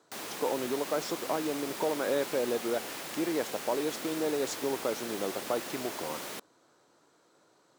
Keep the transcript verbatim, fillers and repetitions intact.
On julkaissut aiemmin kolme E P-levyä. Kirjasta paljastui neljäs julkaisu nimeltä Kaikki mukaan.